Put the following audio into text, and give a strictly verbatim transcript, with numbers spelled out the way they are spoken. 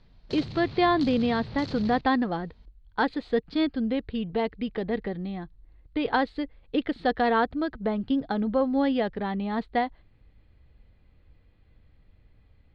इस पर ध्यान देने आस्तै तुं'दा धन्नवाद। अस सच्चैं तुं'दे फीडबैक दी कदर करने आं ते अस इक सकारात्मक बैंकिंग अनुभव मुहैया कराने आस्तै